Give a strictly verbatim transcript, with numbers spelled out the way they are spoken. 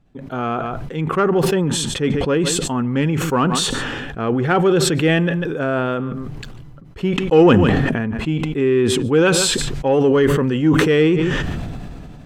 Uh, incredible things take place on many fronts. Uh, we have with us again um, Pete Owen, and Pete is with us all the way from the U K.